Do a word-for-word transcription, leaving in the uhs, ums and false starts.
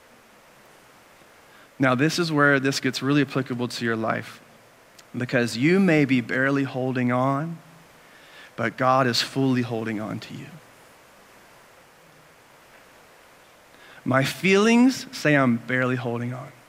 Now, this is where this gets really applicable to your life, because you may be barely holding on, but God is fully holding on to you. My feelings say I'm barely holding on.